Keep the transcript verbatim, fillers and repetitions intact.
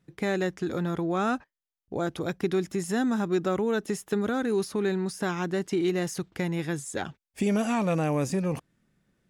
وكالة الأونروا، وتؤكد التزامها بضرورة استمرار وصول المساعدات إلى سكان غزة. فيما أعلن وزير